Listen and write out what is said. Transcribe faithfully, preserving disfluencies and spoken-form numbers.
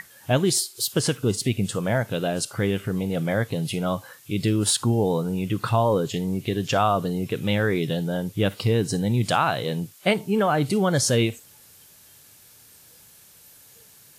at least specifically speaking to America, that is created for many Americans. You know, you do school and then you do college and you get a job and you get married and then you have kids and then you die. And, and you know, I do want to say